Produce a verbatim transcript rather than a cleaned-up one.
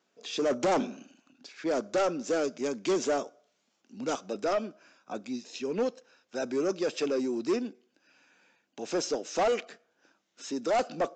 של אדם, לפי אדם זה הגזע מונח בדם, הציונות והביולוגיה של היהודים, פרופסור פלק, סדרת